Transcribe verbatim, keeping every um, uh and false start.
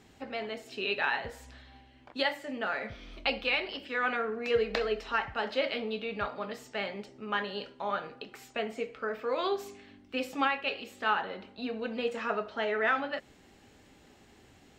recommend this to you guys. Yes and no. Again, if you're on a really, really tight budget and you do not want to spend money on expensive peripherals, this might get you started. You would need to have a play around with it.